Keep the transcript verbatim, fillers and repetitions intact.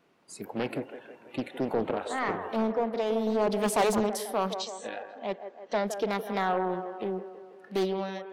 Assim, como é que, que, que tu encontraste? Ah, eu encontrei adversários muito fortes. É. É, tanto que na final eu dei uma